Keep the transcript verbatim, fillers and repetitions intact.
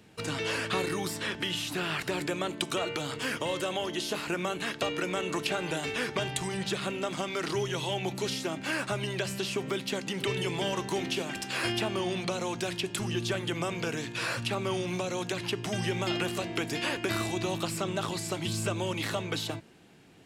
هر روز بیشتر درد من تو قلبم، آدمای شهر من قبر من رو کندن. من تو این جهنم همه رویه هامو کشتم، همین دستشو ول کردیم دنیا ما رو گم کرد. کم اون برادر که توی جنگ من بره، کم اون برادر که بوی معرفت بده. به خدا قسم نخواستم هیچ زمانی خم بشم.